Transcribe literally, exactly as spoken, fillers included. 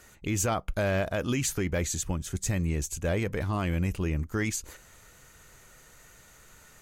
is up uh, at least three basis points for ten years today, a bit higher in Italy and Greece.